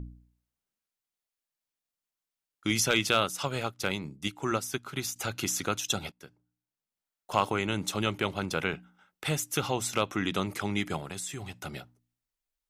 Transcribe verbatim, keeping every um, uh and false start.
의사이자 사회학자인 니콜라스 크리스타키스가 주장했듯 과거에는 전염병 환자를 패스트하우스라 불리던 격리병원에 수용했다면